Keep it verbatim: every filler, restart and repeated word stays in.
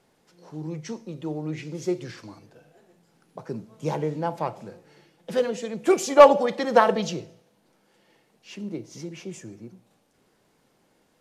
kurucu ideolojinize düşmandı. Bakın diğerlerinden farklı. Efendime söyleyeyim, Türk Silahlı Kuvvetleri darbeci. Şimdi size bir şey söyleyeyim.